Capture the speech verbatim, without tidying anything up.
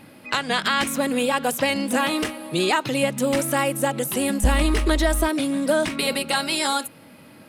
And I ask when we a go spend time. Me a play two sides at the same time. Me just a mingle, baby got me out.